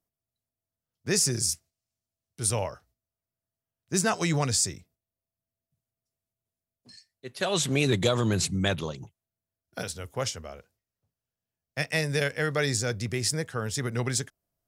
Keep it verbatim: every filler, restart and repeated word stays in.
This is bizarre. This is not what you want to see. It tells me the government's meddling. There's no question about it. And, and everybody's uh, debasing the currency, but nobody's